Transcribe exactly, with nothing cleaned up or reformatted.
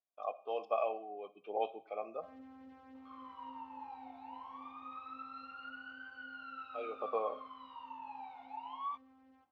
ابطال بقى وبطولات والكلام ده. ايوه فط...